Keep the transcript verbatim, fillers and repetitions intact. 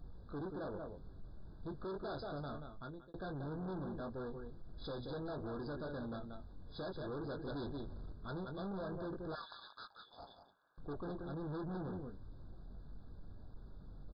करीत रावप. ही करता आसतना आमी ताका नोंदणी म्हणटा पळय, शेत जेन्ना व्हड जाता तेन्ना शेत व्हड जातकीर आमी अनवॉन्टेड कोंकणीत आमी नोंदणी म्हणून